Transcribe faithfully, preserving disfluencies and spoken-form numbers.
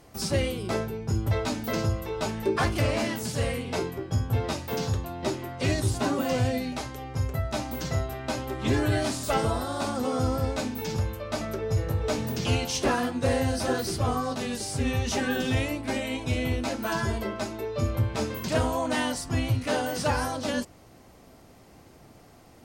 Say, I can't say, it's the way you respond. Each time there's a small decision lingering in your mind. Don't ask me, 'cause I'll just